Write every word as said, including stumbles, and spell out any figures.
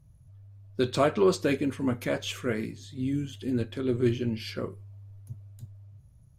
The title was taken from a catchphrase used in the television show.